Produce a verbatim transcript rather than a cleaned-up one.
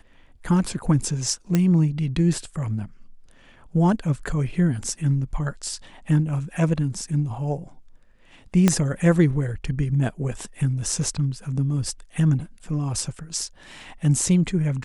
consequences lamely deduced from them, want of coherence in the parts, and of evidence in the whole. These are everywhere to be met with in the systems of the most eminent philosophers, and seem to have